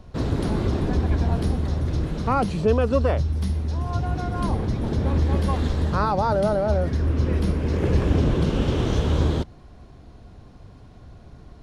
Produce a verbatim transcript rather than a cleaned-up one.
Ah, ci sei in mezzo te? No, no, no, no. Ah, vale, vale, vale.